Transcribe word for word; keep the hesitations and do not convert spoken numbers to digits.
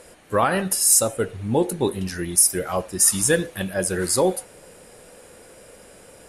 Bryant suffered multiple injuries throughout the season and as a result,